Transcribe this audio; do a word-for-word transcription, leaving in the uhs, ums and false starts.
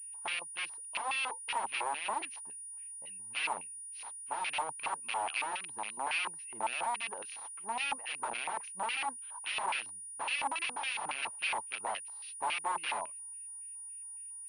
this all over in an instant, and then sprang up at my arms and legs, emitted a scream, and the next moment I was bounding about and I fell for that stable yard.